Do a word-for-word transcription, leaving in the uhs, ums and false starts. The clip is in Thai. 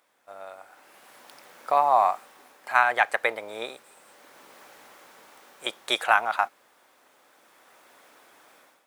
เอ่อก็ถ้าอยากจะเป็นอย่างนี้อีกกี่ครั้งอะครับ